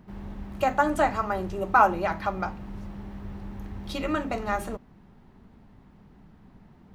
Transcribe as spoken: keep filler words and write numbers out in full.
แกตั้งใจทำมันจริงๆหรือเปล่าหรืออยากทำแบบคิดว่ามันเป็นงานสนุก